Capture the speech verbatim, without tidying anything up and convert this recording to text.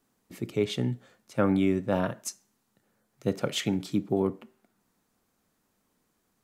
notification telling you that the touchscreen keyboard